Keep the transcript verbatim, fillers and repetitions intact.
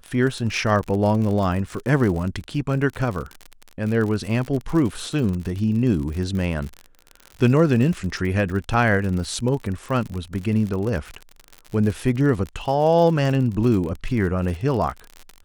fierce and sharp along the line for everyone to keep under cover, and there was ample proof soon that he knew his man. The Northern infantry had retired, and the smoke in front was beginning to lift, when the figure of a tall man in blue appeared on a hillock.